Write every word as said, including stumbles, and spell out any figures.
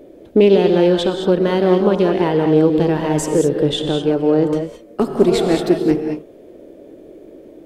Miller Lajos akkor már a Magyar Állami Operaház örökös tagja volt. Akkor ismertük meg